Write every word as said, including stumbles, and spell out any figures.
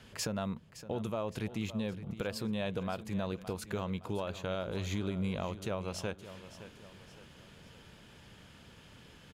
Ak sa nám o dva, o tri týždne presunie aj do Martina Liptovského, Mikuláša, Žiliny a odtiaľ zase